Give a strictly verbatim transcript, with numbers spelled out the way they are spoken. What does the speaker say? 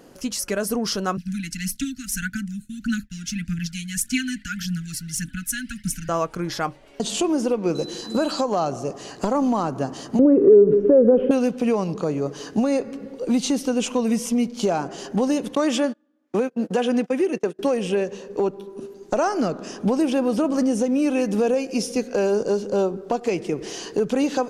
практически разрушена. Вылетели стекла, в сорока двух окнах получили повреждения стены, также на восемьдесят процентов пострадала крыша. Що ми зробили? Верхолази, громада. Ми все зашили пленкою, ми відчистили школу від сміття. Були в той же, ви навіть не повірите, в той же от ранок були вже зроблені заміри дверей із цих е, е, пакетів. Приїхав